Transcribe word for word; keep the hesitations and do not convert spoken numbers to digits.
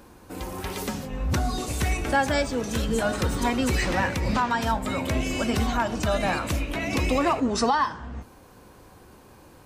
咱在一起，我第一个要求彩礼五十万，我爸妈养我不容易，我得给他一个交代啊。多多少？五十万？